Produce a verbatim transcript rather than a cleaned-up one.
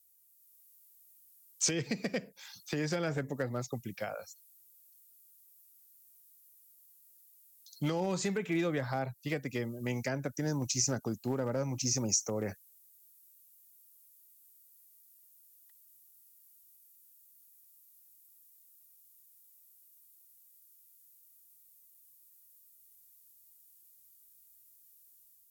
Sí, sí, son las épocas más complicadas. No, siempre he querido viajar. Fíjate que me me encanta, tienes muchísima cultura, ¿verdad? Muchísima historia.